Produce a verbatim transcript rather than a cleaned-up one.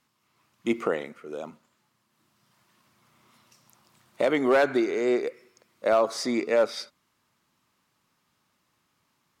be praying for them. Having read the A L C S